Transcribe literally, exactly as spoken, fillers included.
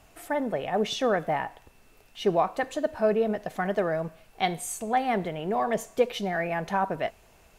friendly. I was sure of that. She walked up to the podium at the front of the room and slammed an enormous dictionary on top of it.